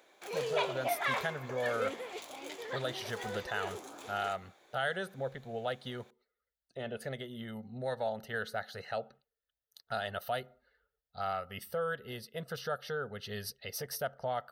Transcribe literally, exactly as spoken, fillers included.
That represents the, kind of your relationship with the town. Um, the higher it is, the more people will like you, and it's going to get you more volunteers to actually help uh, in a fight. Uh, the third is infrastructure, which is a six-step clock,